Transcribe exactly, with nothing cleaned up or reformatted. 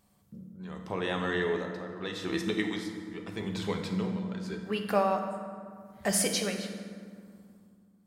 you know, polyamory or that type of relationship. It's, it was, I think we just wanted to normalise it. We got a situation